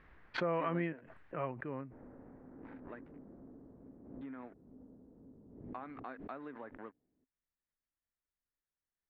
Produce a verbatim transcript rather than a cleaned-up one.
So, I mean, like, oh, go on. Like, you know, I'm, I, I live like